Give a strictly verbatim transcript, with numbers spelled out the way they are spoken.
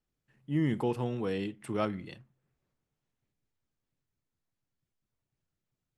英语沟通为主要语言。